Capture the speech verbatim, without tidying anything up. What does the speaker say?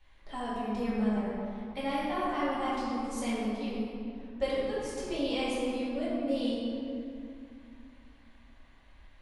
of your dear mother, and I thought I would have to do the same with you. But it looks to me as if you would need